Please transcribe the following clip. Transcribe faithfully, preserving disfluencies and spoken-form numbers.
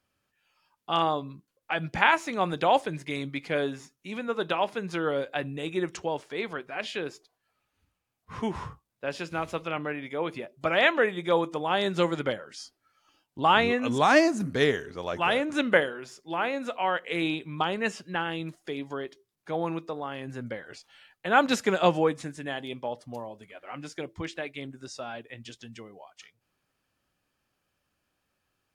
Um, I'm passing on the Dolphins game because even though the Dolphins are a, a negative twelve favorite, that's just, whew, that's just not something I'm ready to go with yet. But I am ready to go with the Lions over the Bears. Lions, Lions and Bears. I like Lions that. and Bears. Lions are a minus nine favorite, going with the Lions and Bears. And I'm just going to avoid Cincinnati and Baltimore altogether. I'm just going to push that game to the side and just enjoy watching.